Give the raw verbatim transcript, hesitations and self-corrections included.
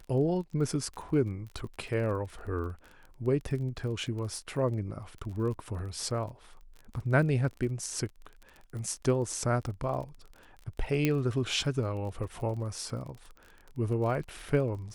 Old Missus Quinn took care of her, waiting till she was strong enough to work for herself. But Nanny had been sick, and still sat about, a pale little shadow of her former self, with a white film